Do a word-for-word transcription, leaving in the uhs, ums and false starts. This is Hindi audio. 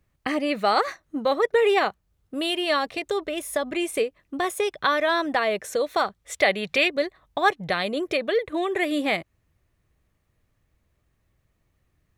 अरे वाह, बहुत बढ़िया! मेरी आँखें तो बेसब्री से बस एक आरामदायक सोफ़ा, स्टडी टेबल और डाइनिंग टेबल ढूंढ रही हैं।